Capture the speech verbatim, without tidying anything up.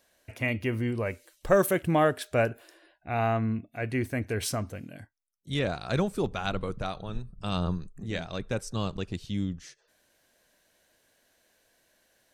I can't give you like perfect marks, but um, I do think there's something there. Yeah, I don't feel bad about that one. Um, yeah, like that's not like a huge